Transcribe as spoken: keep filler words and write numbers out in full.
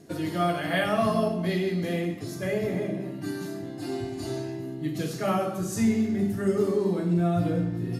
You're gonna help me make a stand. You've just got to see me through another day.